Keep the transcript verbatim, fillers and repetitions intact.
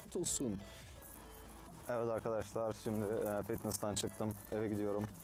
tutulsun. Evet arkadaşlar, şimdi fitness'tan çıktım, eve gidiyorum.